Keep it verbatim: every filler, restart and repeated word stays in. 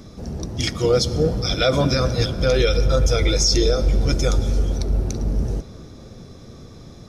Il correspond à l'avant-dernière période interglaciaire du Quaternaire.